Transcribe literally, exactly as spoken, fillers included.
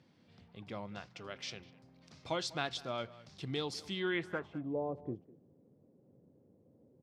and go in that direction. Post-match though, Camille's furious that she lost because